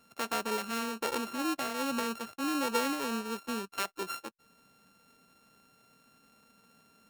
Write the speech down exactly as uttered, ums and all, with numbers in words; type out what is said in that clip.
مقابله‌ها با الهام برای بانک‌های مدرن امروزی تبدیل شد.